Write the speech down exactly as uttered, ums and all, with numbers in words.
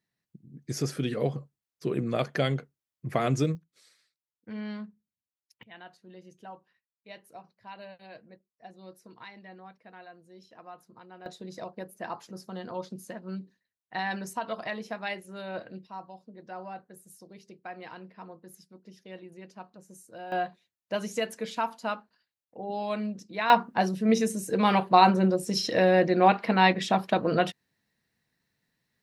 Ist das für dich auch so im Nachgang Wahnsinn? Hm, ja, natürlich. Ich glaube, jetzt auch gerade mit also, zum einen der Nordkanal an sich, aber zum anderen natürlich auch jetzt der Abschluss von den Ocean Seven. Ähm, es hat auch ehrlicherweise ein paar Wochen gedauert, bis es so richtig bei mir ankam und bis ich wirklich realisiert habe, dass es äh, dass ich's jetzt geschafft habe. Und ja, also, für mich ist es immer noch Wahnsinn, dass ich, äh, den Nordkanal geschafft habe und natü